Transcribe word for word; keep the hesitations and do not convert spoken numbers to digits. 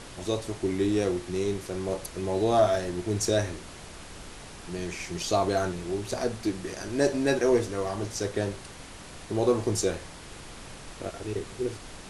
محافظات في كلية واتنين، فالموضوع بيكون سهل مش مش صعب يعني. وساعات نادر أوي لو عملت سكن الموضوع بيكون سهل.